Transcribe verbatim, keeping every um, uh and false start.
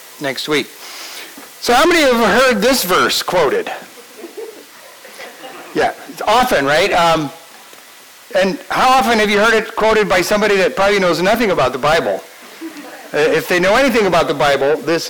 next week. So how many have heard this verse quoted? Yeah, it's often, right? Um, and how often have you heard it quoted by somebody that probably knows nothing about the Bible? If they know anything about the Bible, this